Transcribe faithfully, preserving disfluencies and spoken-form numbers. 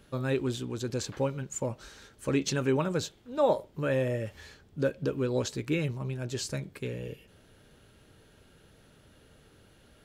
The night was was a disappointment for for each and every one of us. Not uh, that that we lost the game. I mean, I just think. Uh,